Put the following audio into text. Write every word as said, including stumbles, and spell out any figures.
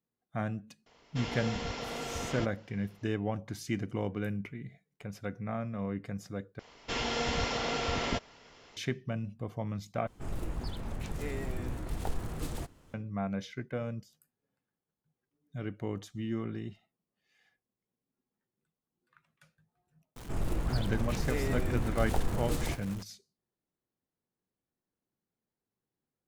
and you can select, you know, if they want to see the global entry, you can select none, or you can select shipment performance data and manage returns, reports visually. And then once you have selected the right options,